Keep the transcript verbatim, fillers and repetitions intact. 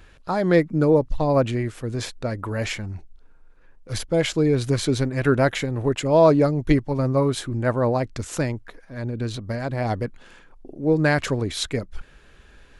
I make no apology for this digression, especially as this is an introduction which all young people and those who never like to think, and it is a bad habit, will naturally skip.